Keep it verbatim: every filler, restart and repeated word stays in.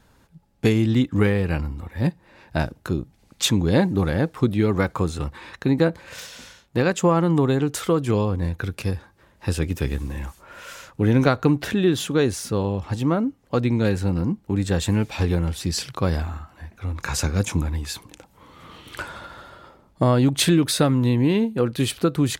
베일리 레라는 노래, 아, 그 친구의 노래 Put Your Records On. 그러니까 내가 좋아하는 노래를 틀어줘. 네, 그렇게 해석이 되겠네요. 우리는 가끔 틀릴 수가 있어. 하지만 어딘가에서는 우리 자신을 발견할 수 있을 거야. 네, 그런 가사가 중간에 있습니다. 어, 육칠육삼 님이 열두 시부터 두 시